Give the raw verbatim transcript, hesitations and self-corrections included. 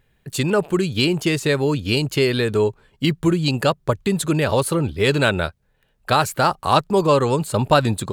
చిన్నప్పుడు ఏం చేసావో, ఏం చేయలేదో ఇప్పుడు ఇంక పట్టించుకునే అవసరం లేదు నాన్నా. కాస్త ఆత్మగౌరవం సంపాదించుకో!